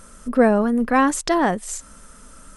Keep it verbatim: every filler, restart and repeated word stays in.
grow and the grass does.